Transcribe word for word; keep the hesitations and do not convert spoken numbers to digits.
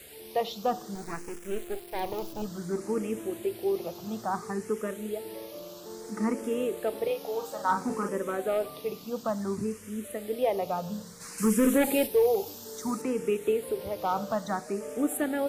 तशदस हो जाते थे। तो सालों से बुजुर्गों ने पोते को रखने का हल तो कर लिया। घर के कमरे को सलाखों का दरवाज़ा और खिड़कियों पर लोहे की संगलियाँ लगा दी। बुजुर्गों के दो छोटे बेटे सुबह काम पर जाते। उस समय